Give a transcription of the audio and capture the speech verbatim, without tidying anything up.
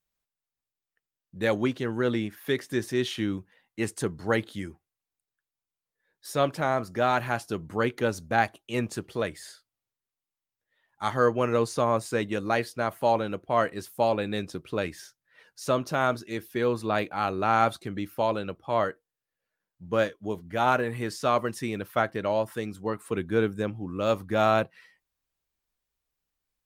that we can really fix this issue is to break you. Sometimes God has to break us back into place. I heard one of those songs say, your life's not falling apart, it's falling into place. Sometimes it feels like our lives can be falling apart, but with God and his sovereignty and the fact that all things work for the good of them who love God